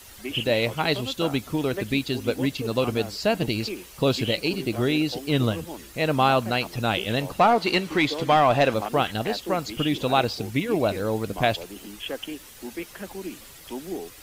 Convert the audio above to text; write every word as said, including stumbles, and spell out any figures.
Today, highs will still be cooler at the beaches, but reaching the low to mid seventies, closer to eighty degrees inland, and a mild night tonight. And then clouds increase tomorrow ahead of a front. Now, this front's produced a lot of severe weather over the past